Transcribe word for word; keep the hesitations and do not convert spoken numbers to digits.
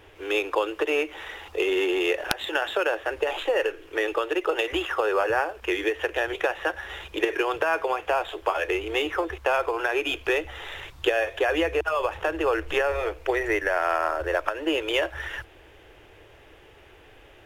me encontré, eh, hace unas horas, anteayer, me encontré con el hijo de Balá, que vive cerca de mi casa, y le preguntaba cómo estaba su padre, y me dijo que estaba con una gripe, que, que había quedado bastante golpeado después de la, de la pandemia,